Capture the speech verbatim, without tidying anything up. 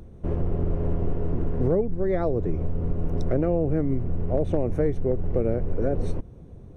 Road Reality. I know him also on Facebook, but uh, that's